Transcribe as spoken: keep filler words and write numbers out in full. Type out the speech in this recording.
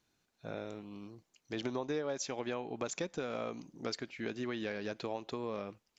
Euh, mais je me demandais, ouais, si on revient au basket, euh, parce que tu as dit, oui, il y a, il y a Toronto. euh,